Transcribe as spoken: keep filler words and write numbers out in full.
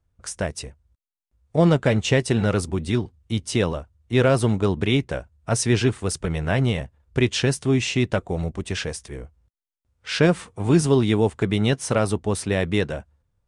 Кстати, он окончательно разбудил и тело, и разум Гэлбрейта, освежив воспоминания, предшествующие такому путешествию. Шеф вызвал его в кабинет сразу после обеда,